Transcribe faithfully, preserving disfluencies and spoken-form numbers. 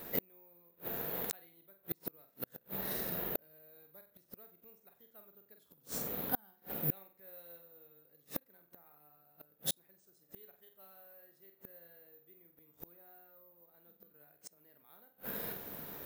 انه قال لي باك بيستروف باك بيستروف في تونس الحقيقه ما توكلش خبز. اه دونك الفكره نتاع باش نحل سوسيتي الحقيقه جات بيني وبين خويا وانا تور اكسيونير معانا